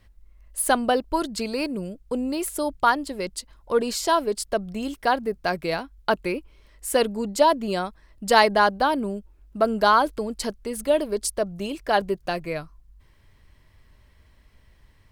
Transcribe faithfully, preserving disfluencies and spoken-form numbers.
ਸੰਬਲਪੁਰ ਜ਼ਿਲ੍ਹੇ ਨੂੰ ਉੱਨੀ ਸੌ ਪੰਜ ਵਿੱਚ ਓਡੀਸ਼ਾ ਵਿੱਚ ਤਬਦੀਲ ਕਰ ਦਿੱਤਾ ਗਿਆ ਅਤੇ ਸਰਗੁਜਾ ਦੀਆਂ ਜਾਇਦਾਦਾਂ ਨੂੰ ਬੰਗਾਲ ਤੋਂ ਛੱਤੀਸਗੜ੍ਹ ਵਿੱਚ ਤਬਦੀਲ ਕਰ ਦਿੱਤਾ ਗਿਆ।